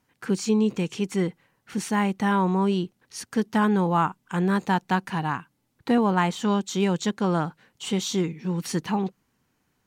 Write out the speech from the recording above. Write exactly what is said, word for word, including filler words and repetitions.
口にできず塞いだ思い救ったのはあなただから。对我来说只有这个了，却是如此痛。